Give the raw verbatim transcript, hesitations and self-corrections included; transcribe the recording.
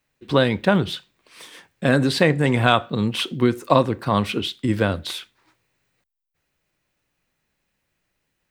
playing tennis. And the same thing happens with other conscious events.